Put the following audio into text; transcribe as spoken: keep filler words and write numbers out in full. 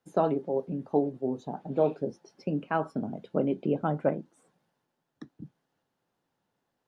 Soluble in cold water and alters to tin calcinite when it dehydrates.